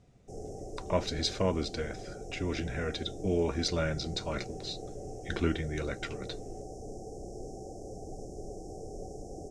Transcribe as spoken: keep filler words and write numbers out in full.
After his father's death, George inherited all his lands and titles, including the electorate.